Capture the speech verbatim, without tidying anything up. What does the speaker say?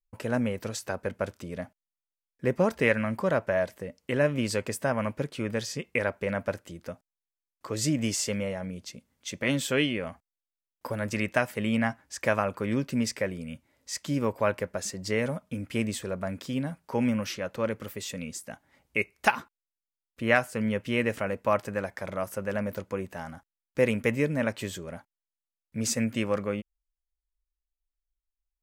che la metro sta per partire. Le porte erano ancora aperte e l'avviso che stavano per chiudersi era appena partito. Così dissi ai miei amici: «Ci penso io». Con agilità felina scavalco gli ultimi scalini, schivo qualche passeggero in piedi sulla banchina come uno sciatore professionista e ta! Piazzo il mio piede fra le porte della carrozza della metropolitana per impedirne la chiusura. Mi sentivo orgoglioso